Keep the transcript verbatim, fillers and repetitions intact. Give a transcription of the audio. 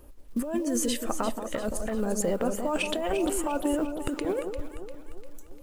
Wollen Sie sich vorab erst einmal selber vorstellen, bevor wir beginnen?